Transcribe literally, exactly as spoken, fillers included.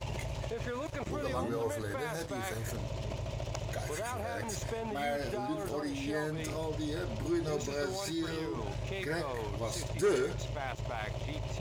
If you're looking for the ultimate fastback, without having to spend the huge dollars on Shelby, al die Bruno Brazil was de